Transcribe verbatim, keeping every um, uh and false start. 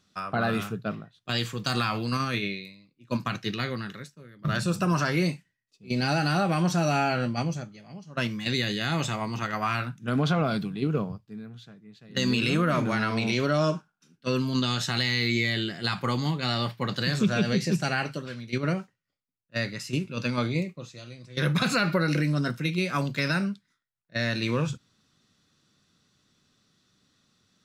para, para disfrutarlas. Para disfrutarla uno y, y compartirla con el resto. Que para eso estamos aquí. Y nada, nada, vamos a dar, vamos a, llevamos hora y media ya, o sea, vamos a acabar. No hemos hablado de tu libro, ¿tienes, tienes ahí de mi libro? libro? Bueno, no. Mi libro, todo el mundo sale y el, la promo cada dos por tres, o sea, debéis estar hartos de mi libro, eh, que sí, lo tengo aquí, por si alguien se quiere pasar por el Rincón del Friki, aún quedan eh, libros.